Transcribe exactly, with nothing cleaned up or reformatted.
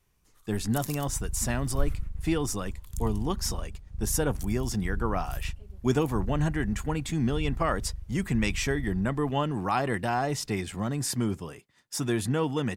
There's nothing else that sounds like, feels like, or looks like the set of wheels in your garage. With over one hundred twenty-two million parts, you can make sure your number one ride or die stays running smoothly. So there's no limit